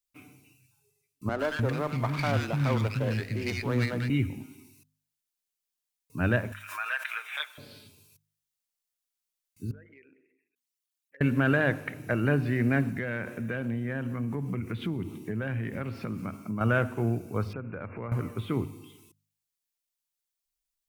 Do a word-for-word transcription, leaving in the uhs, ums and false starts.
ملاك الرب حال حول خائفيه وينجيهم. ملاك الملاك للحفظ، زي الملاك الذي نجى دانيال من جب الأسود، إلهي أرسل ملاكه وسد أفواه الأسود.